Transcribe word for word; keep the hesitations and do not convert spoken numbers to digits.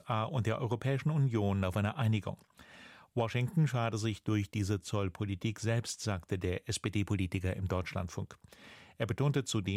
U S A und der Europäischen Union auf eine Einigung. Washington schade sich durch diese Zollpolitik selbst, sagte der S P D-Politiker im Deutschlandfunk. Er betonte zudem,